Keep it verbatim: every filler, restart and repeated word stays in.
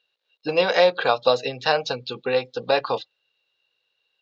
The new aircraft was intended to break the back of